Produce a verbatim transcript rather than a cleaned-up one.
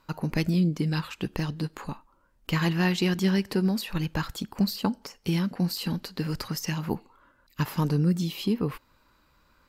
accompagner une démarche de perte de poids, car elle va agir directement sur les parties conscientes et inconscientes de votre cerveau, afin de modifier vos